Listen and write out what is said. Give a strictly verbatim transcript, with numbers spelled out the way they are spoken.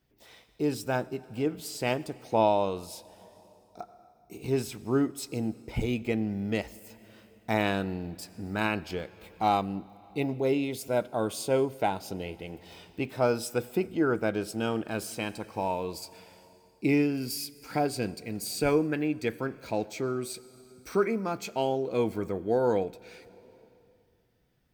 is that it gives Santa Claus uh, his roots in pagan myth and magic um, in ways that are so fascinating, because the figure that is known as Santa Claus is present in so many different cultures pretty much all over the world.